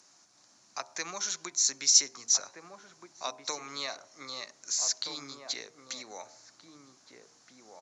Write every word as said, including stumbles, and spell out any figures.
А ты можешь быть собеседница? А, ты можешь быть собеседница? А то мне не скинете пиво.